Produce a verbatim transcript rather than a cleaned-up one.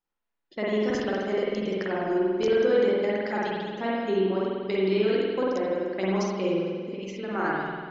Plenigas la tele de cráneo, bildoj de elkavigitaj hejmoj, vendejoj, hoteloj kaj moskejoj de islamanoj.